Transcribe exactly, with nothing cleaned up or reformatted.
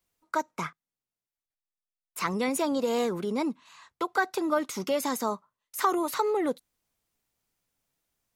똑같다. 작년 생일에 우리는 똑같은 걸 두 개 사서 서로 선물로